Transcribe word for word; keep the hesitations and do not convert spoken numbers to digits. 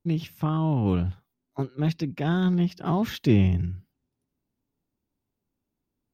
nicht faul und möchte gar nicht aufstehen.